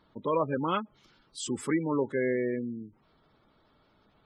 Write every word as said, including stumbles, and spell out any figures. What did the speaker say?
Todas las demás sufrimos lo que